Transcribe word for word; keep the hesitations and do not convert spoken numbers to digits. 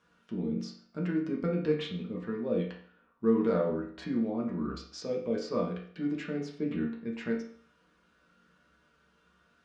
influence, under the benediction of her light, rode our two wanderers side by side through the transfigured and trans